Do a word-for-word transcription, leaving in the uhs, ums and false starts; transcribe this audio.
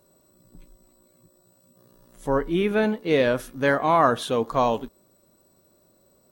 For even if there are so-called